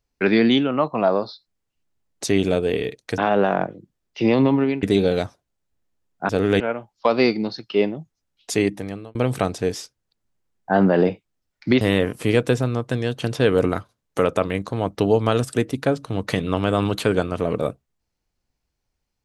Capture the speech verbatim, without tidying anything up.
Perdió el hilo, ¿no? Con la dos. Sí, la de que Ah, la... Tenía un nombre bien Lady raro. Gaga. Ah, Sale qué la- raro. Fue de no sé qué, ¿no? Sí, tenía un nombre en francés. Ándale. ¿Viste? Eh, fíjate, esa no he tenido chance de verla, pero también como tuvo malas críticas, como que no me dan muchas ganas, la verdad.